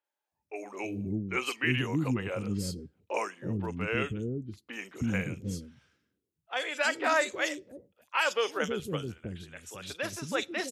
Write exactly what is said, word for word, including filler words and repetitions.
Oh no, there's a meteor coming at us. Are you prepared? Be in good hands. I mean, that guy, wait, I'll vote for him as president actually next election. This is like, this